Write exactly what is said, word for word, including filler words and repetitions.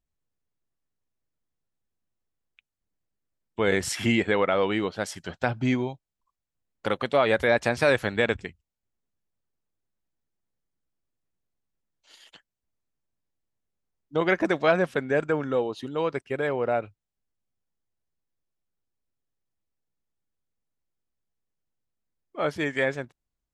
Pues sí, es devorado vivo. O sea, si tú estás vivo, creo que todavía te da chance a defenderte. ¿No crees que te puedas defender de un lobo? Si un lobo te quiere devorar. Oh, sí, tiene sentido.